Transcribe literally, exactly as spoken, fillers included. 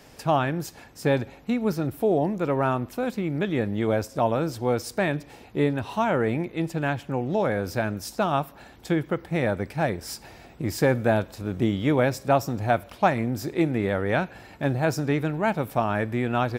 Times said he was informed that around thirty million U S dollars were spent in hiring international lawyers and staff to prepare the case. He said that the U S doesn't have claims in the area and hasn't even ratified the United